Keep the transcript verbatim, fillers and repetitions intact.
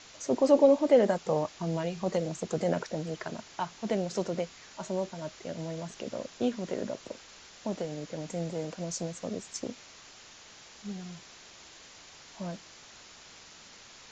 そこそこのホテルだと、あんまりホテルの外出なくてもいいかな。あ、ホテルの外で遊ぼうかなって思いますけど、いいホテルだと、ホテルにいても全然楽しめそうですし。うん、はい。